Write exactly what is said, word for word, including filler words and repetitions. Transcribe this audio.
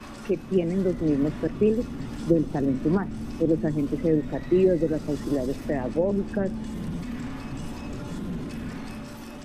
que tienen los mismos perfiles del talento humano, de los agentes educativos, de las auxiliares pedagógicas,